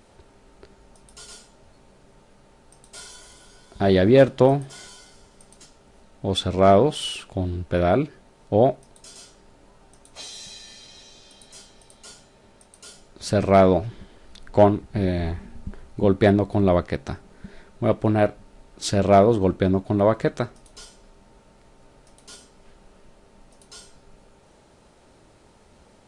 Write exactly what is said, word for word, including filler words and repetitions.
Ahí abierto o cerrados con pedal o cerrado con eh, golpeando con la baqueta. Voy a poner cerrados golpeando con la baqueta.